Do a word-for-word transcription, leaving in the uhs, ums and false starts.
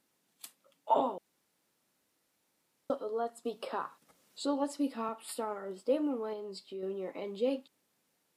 Oh! So, Let's Be Cop. So Let's Be Cop stars Damon Wayans Junior and Jake